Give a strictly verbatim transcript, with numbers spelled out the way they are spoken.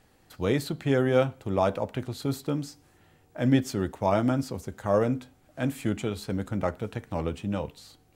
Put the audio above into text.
It's way superior to light optical systems and meets the requirements of the current and future semiconductor technology nodes.